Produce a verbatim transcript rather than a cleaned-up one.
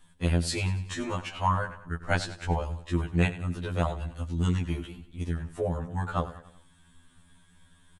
They have seen too much hard, repressive toil to admit of the development of lily beauty, either in form or color.